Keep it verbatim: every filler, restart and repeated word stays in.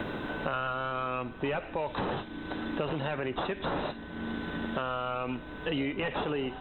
Um, the app box doesn't have any chips. Um, you actually